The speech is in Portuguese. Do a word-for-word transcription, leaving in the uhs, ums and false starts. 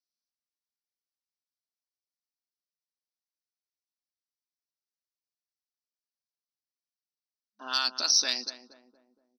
Ah, tá certo.